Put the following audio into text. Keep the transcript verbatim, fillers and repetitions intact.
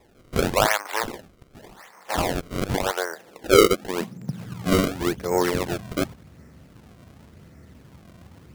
Ramsey. Now, one of their politically oriented